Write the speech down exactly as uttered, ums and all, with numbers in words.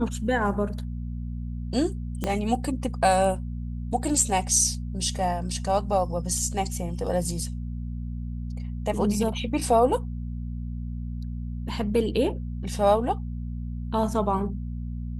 مشبعة برضو. امم يعني ممكن تبقى، ممكن سناكس، مش ك مش كوجبة وجبة، بس سناكس يعني بتبقى لذيذة. طيب قولي لي، بالظبط. بتحبي الفراولة؟ بحب الايه؟ الفراولة. اه طبعا.